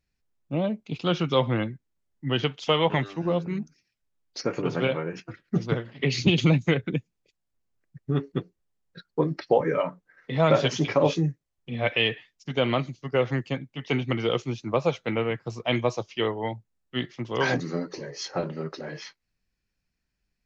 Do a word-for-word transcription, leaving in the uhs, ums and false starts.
Ja, ich lösche jetzt auch mehr. Weil ich habe zwei Wochen am Flughafen. Mm, Das wäre voll Das wäre langweilig. das wär richtig langweilig. Und teuer. Ja, und Da ich Essen verstehe. Ich, kaufen? ja, ey, es gibt ja an manchen Flughafen, gibt es ja nicht mal diese öffentlichen Wasserspender, da kostet ein Wasser vier Euro. Wie, fünf Halt Euro. wirklich, halt wirklich.